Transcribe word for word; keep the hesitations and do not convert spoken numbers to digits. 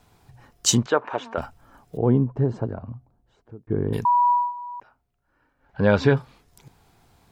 진짜 팟이다. 오인태 사장, 스토교의 안녕하세요.